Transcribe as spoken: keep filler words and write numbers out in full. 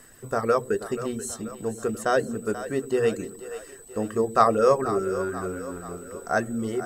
Le haut-parleur peut être réglé ici, donc comme ça, il ne peut plus être déréglé. Donc le haut-parleur, le, le, le, le allumé